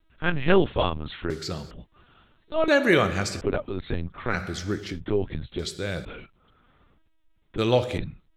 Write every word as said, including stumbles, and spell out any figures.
and hill farmers, for example. Not everyone has to put up with the same crap as Richard Dawkins just there, though. The lock-in